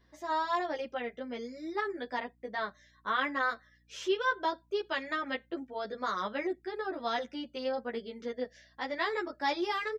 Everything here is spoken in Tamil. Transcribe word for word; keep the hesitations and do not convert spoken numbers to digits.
சார வழிபடட்டும், எல்லாம் கரெக்ட் தான். ஆனா சிவ பக்தி பண்ணா மட்டும் போதுமா? அவளுக்குன்னு ஒரு வாழ்க்கை தேவைப்படுகின்றது. அதனால நம்ம கல்யாணம்